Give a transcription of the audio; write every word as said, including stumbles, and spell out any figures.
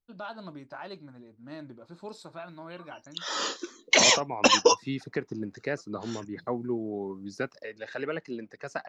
بعد ما بيتعالج من الادمان بيبقى في فرصه فعلا ان هو يرجع تاني؟ اه طبعا بيبقى في فكره الانتكاسه، ان هم بيحاولوا بالذات. خلي بالك الانتكاسه